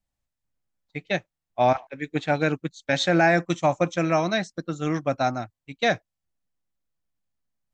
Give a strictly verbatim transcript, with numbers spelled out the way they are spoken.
ठीक है। और कभी कुछ अगर कुछ स्पेशल आया, कुछ ऑफर चल रहा हो ना इस पे, तो जरूर बताना, ठीक है।